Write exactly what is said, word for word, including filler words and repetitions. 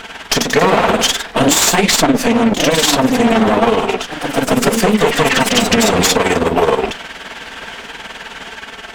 to go out and say something and do something in the world. And the thing that they have to do and say in the world